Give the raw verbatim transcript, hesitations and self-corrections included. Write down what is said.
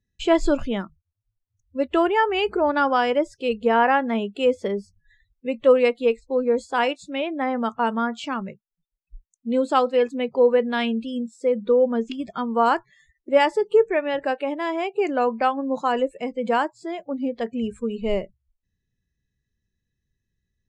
शह सुर्खियाँ। विक्टोरिया में corona virus के ग्यारह नए केसेस। विक्टोरिया की एक्सपोजर साइट्स में नए मकामात शामिल। न्यू साउथ वेल्स में कोविड नाइन्टीन से दो मजीद अमवात। रियासत के प्रीमियर का कहना है कि लॉकडाउन मुखालिफ एहतजाज से उन्हें तकलीफ हुई है।